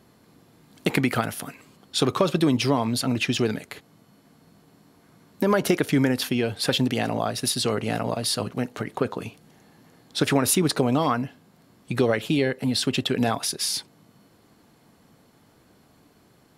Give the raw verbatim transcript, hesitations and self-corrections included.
it can be kind of fun. So because we're doing drums, I'm going to choose rhythmic. It might take a few minutes for your session to be analyzed. This is already analyzed, so it went pretty quickly. So if you want to see what's going on, you go right here and you switch it to analysis.